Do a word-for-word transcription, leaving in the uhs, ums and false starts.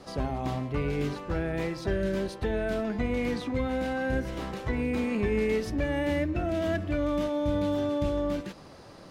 Sound his praises till his worth, be his name adored.